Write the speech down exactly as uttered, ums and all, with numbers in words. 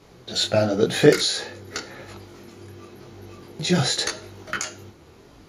the spanner that fits just